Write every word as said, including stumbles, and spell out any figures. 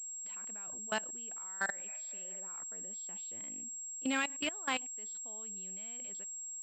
talk about what we are excited about for this session. You know, I feel like this whole unit is a